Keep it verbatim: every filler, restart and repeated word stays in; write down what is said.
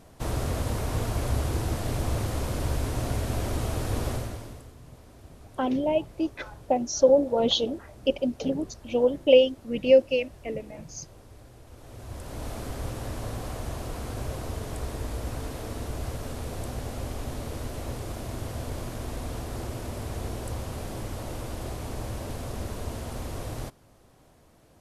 Unlike the console version, it includes role-playing video game elements.